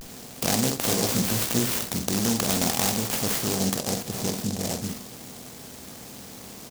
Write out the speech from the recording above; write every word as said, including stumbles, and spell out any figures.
Damit soll offensichtlich die Bildung einer Adelsverschwörung ausgeschlossen werden.